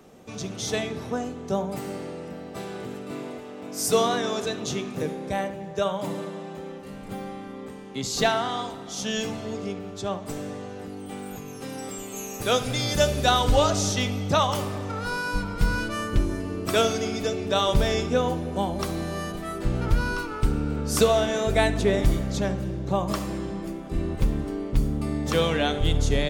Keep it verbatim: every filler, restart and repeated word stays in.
谁会懂所有真情的感动，也消失无影中。等你等到我心痛，等你等到没有梦，所有感觉已成空，就让一切